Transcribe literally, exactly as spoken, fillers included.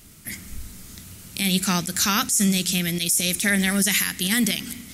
And he called the cops, and they came and they saved her, and there was a happy ending.